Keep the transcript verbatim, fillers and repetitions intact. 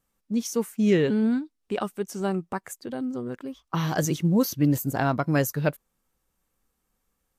nicht so viel. Mhm. Wie oft würdest du sagen, backst du dann so wirklich? Ah, also ich muss mindestens einmal backen, weil es gehört